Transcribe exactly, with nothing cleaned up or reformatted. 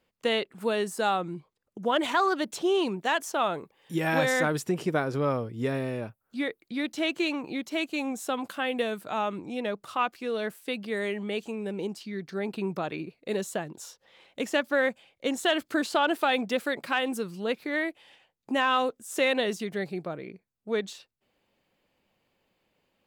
that was um, One Hell of a Team, that song. Yes, I was thinking that as well. Yeah, yeah, yeah. You're you're taking you're taking some kind of um, you know, popular figure and making them into your drinking buddy in a sense. Except for instead of personifying different kinds of liquor, now Santa is your drinking buddy, which